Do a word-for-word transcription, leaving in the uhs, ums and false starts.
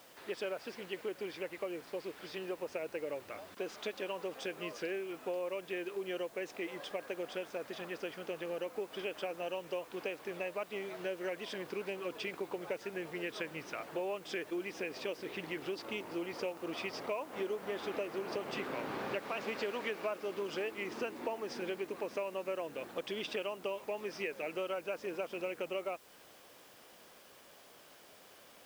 Jeszcze raz wszystkim dziękuję, którzy się w jakikolwiek sposób przyczynili do powstania tego ronda. To jest trzecie rondo w Trzebnicy. Po rondzie Unii Europejskiej i czwartego czerwca tysiąc dziewięćset osiemdziesiątego dziewiątego roku przyszedł czas na rondo tutaj w tym najbardziej newralgicznym i trudnym odcinku komunikacyjnym w gminie Trzebnica, bo łączy ulicę siostry Hilgi Brzuski z ulicą Rusicką i również tutaj z ulicą Cichą. Jak Państwo widzicie, ruch jest bardzo duży i stąd pomysł, żeby tu powstało nowe rondo. Oczywiście rondo, pomysł jest, ale do realizacji jest zawsze daleka droga.